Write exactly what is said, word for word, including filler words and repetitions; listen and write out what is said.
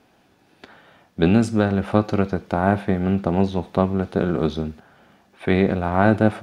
بالنسبة لفترة التعافي من تمزق طبلة الأذن، في العادة